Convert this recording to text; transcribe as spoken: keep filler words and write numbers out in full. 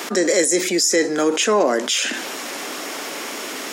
As if you said no charge.